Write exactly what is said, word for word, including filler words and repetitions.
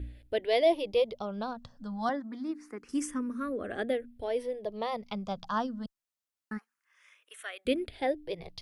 But whether he did or not, the world believes that he somehow or other poisoned the man and that I will die if I didn't help in it.